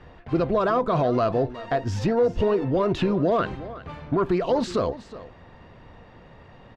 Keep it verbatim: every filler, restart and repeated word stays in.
with a blood alcohol level at zero point one two one. Murphy also